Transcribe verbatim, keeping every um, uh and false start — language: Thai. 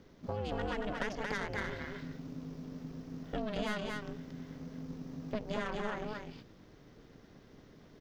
พวกนี้มันมันอยู่ราชการนะรู้หรือยังหยุดยาวด้วย